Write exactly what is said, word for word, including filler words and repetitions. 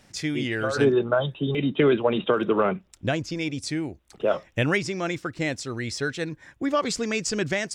Two he years. Started and in nineteen eighty-two is when he started the run. nineteen eighty-two. Yeah. And raising money for cancer research. And we've obviously made some advancements